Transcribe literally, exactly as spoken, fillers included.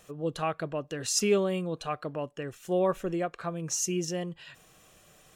We'll talk about their ceiling. We'll talk about their floor for the upcoming season.